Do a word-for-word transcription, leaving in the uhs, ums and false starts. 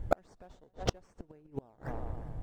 are special just the way you are.